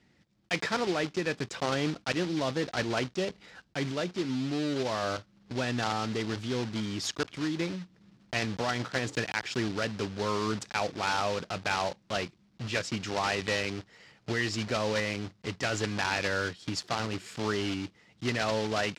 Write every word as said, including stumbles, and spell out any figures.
I kind of liked it at the time. I didn't love it. I liked it. I liked it more when um, they revealed the script reading and Bryan Cranston actually read the words out loud about, like, Jesse driving. Where's he going? It doesn't matter. He's finally free. You know, like,